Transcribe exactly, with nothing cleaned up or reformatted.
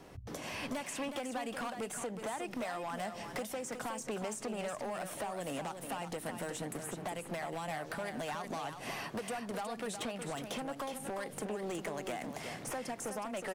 Next week, anybody caught with synthetic marijuana could face a Class B misdemeanor or a felony. About five different versions of synthetic marijuana are currently outlawed, but drug developers changed one chemical for it to be legal again. So Texas lawmakers